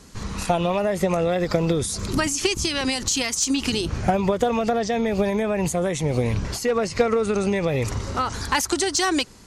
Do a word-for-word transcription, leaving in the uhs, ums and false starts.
خان محمد هستم از ولایت کندوز. وظیفه چیه به میل چی است؟ چی میکنی؟ هم بوتل مدل جمع میکنیم، میبریم سوداش میکنیم. سه بسکل روز روز میبریم. از کجا جمع